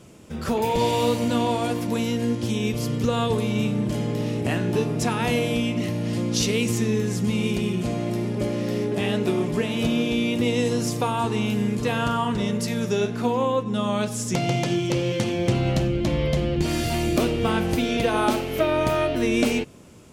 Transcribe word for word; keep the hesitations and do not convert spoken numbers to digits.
Cold north wind keeps blowing and the tide chases me, and the rain is falling down into the cold North Sea. But my feet are firmly